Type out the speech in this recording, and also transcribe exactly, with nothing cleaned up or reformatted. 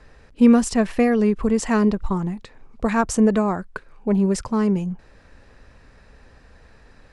He must have fairly put his hand upon it, perhaps in the dark, when he was climbing.